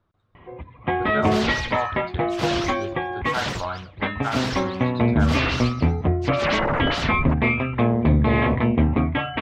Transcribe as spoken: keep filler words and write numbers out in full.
The film was marketed with the tagline, "When Bad Dreams to Terror."